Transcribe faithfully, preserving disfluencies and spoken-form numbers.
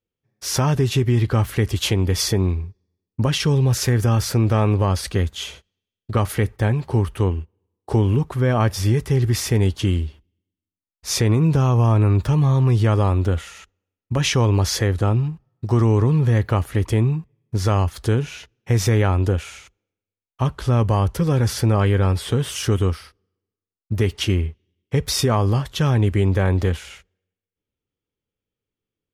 Sadece bir gaflet içindesin. Baş olma sevdasından vazgeç. Gafletten kurtul. Kulluk ve acziyet elbiseni giy. Senin davanın tamamı yalandır. Baş olma sevdan, gururun ve gafletin zaaftır, hezeyandır. Akla batıl arasını ayıran söz şudur: de ki, hepsi Allah canibindendir.